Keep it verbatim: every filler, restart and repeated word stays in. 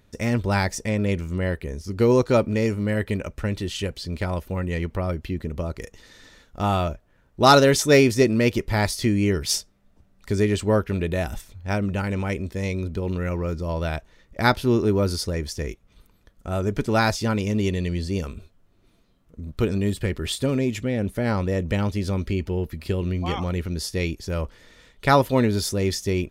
and blacks and Native Americans. Go look up Native American apprenticeships in California. You'll probably puke in a bucket. Uh, a lot of their slaves didn't make it past two years because they just worked them to death. Had them dynamiting things, building railroads, all that. Absolutely was a slave state. Uh, they put the last Yanni Indian in a museum. Put in the newspaper, Stone Age man found. They had bounties on people. If you killed them, you can wow. get money from the state. So California was a slave state.